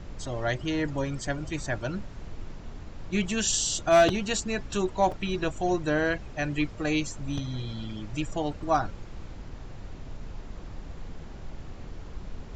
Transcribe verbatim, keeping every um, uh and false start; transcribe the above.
So right here, Boeing seven three seven. You just uh, you just need to copy the folder and replace the default one.